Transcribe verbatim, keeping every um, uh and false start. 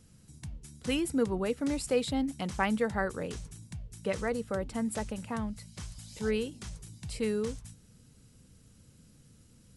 Please move away from your station and find your heart rate. Get ready for a ten second count. Three, two,